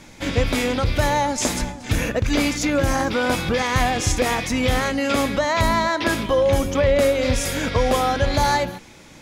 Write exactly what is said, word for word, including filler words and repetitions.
If you're not best, at least you have a blast at the annual Bamble Boat Race. Oh, what a life!